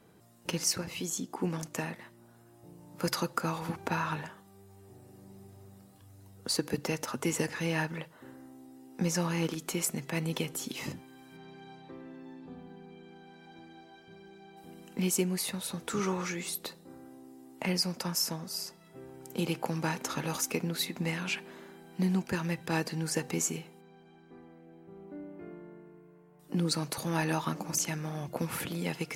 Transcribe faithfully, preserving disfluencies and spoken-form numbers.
qu'elle soit physique ou mentale, votre corps vous parle. Ce peut être désagréable, mais en réalité ce n'est pas négatif. Les émotions sont toujours justes, elles ont un sens, et les combattre lorsqu'elles nous submergent ne nous permet pas de nous apaiser. Nous entrons alors inconsciemment en conflit avec